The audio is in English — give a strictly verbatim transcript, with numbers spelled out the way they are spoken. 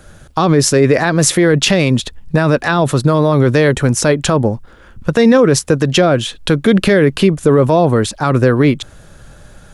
Obviously, the atmosphere had changed now that Alf was no longer there to incite trouble, but they noticed that the judge took good care to keep the revolvers out of their reach.